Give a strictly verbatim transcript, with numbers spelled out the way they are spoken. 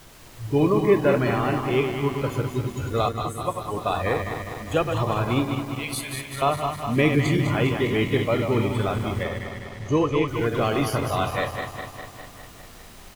दोनों के दरमियान एक पुरतसद्दुक झगड़ा उस वक्त होता है जब भवानी मेघजी भाई के बेटे पर गोली चलाती है जो एक रजाड़ी सरदार है।